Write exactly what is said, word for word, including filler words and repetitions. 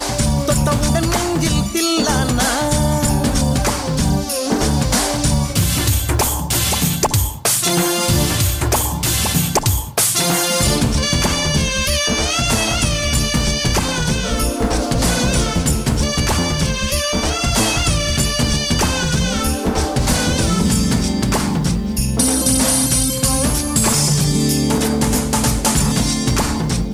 தொட்டவுடன் நெஞ்சில் தில்லானா